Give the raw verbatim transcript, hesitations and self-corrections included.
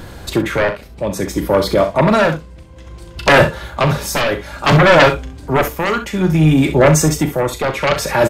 It's your Trek one sixty-four scale. I'm gonna, uh, I'm sorry, I'm gonna refer to the one sixty-four scale trucks as